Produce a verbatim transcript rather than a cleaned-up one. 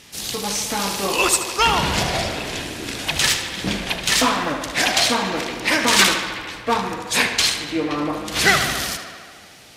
Sto bastardo. Bam, bam, bam, bam. Oddio mamma.